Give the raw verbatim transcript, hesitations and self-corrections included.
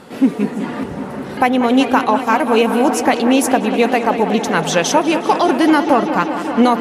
Pani Monika Ochar, Wojewódzka i Miejska Biblioteka Publiczna w Rzeszowie, koordynatorka nocy